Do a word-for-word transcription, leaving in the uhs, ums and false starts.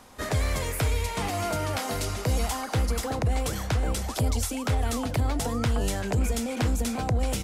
Can't you see that I need company? I'm losing it, losing my way.